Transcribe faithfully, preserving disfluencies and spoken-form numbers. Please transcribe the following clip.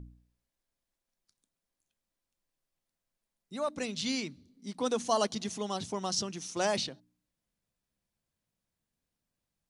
E eu aprendi, e quando eu falo aqui de formação de flecha,